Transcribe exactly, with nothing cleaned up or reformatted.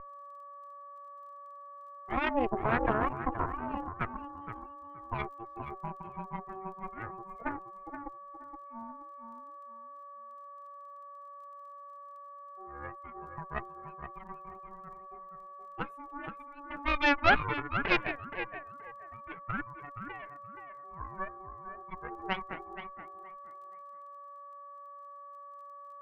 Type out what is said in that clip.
Amigo, boa noite, tudo bem?